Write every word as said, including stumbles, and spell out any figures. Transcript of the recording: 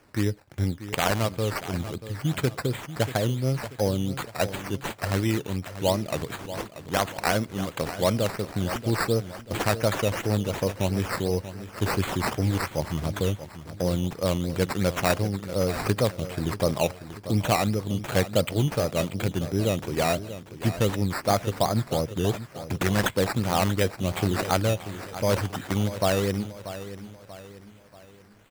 Beispiel ein kleineres und behütetes Geheimnis, und als jetzt Harry und Ron, also ja vor allem, dass Ron das jetzt nicht wusste, das hat das ja schon, dass das noch nicht so richtig sich rumgesprochen hatte, und ähm, jetzt in der Zeitung äh, steht das natürlich dann auch unter anderem direkt darunter, dann unter den Bildern so, ja, die Person ist dafür verantwortlich, und dementsprechend haben jetzt natürlich alle Leute, die irgendwann